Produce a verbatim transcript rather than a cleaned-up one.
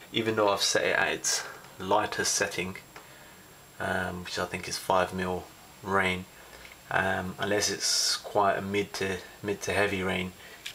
even though I've set it at its lightest setting, um, which I think is five mil rain, um, unless it's quite a mid to mid to heavy rain,